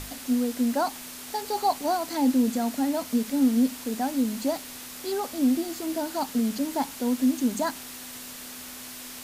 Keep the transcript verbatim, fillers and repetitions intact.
地位更高，犯错后往往态度较宽容，也更容易回到演艺圈。例如影帝宋康昊、李正宰都曾主讲。